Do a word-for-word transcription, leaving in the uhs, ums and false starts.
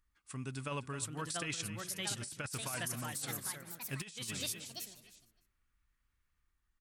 from the developer's from workstation, the workstation to the specified remote server. Additionally,